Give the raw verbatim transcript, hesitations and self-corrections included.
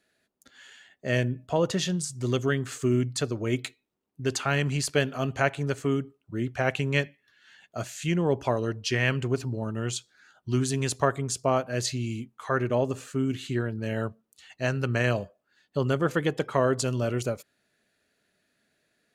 And politicians delivering food to the wake, the time he spent unpacking the food, repacking it, a funeral parlor jammed with mourners, losing his parking spot as he carted all the food here and there, and the mail. He'll never forget the cards and letters that